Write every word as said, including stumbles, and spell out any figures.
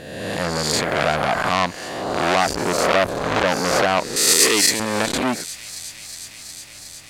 and then check it out dot com. Lots of good stuff. Don't miss out. Stay tuned next week.